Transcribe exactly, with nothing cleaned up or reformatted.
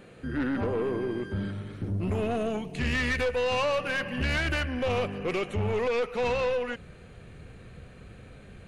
Nous qui des bras, des pieds, des mains, de tout le corps.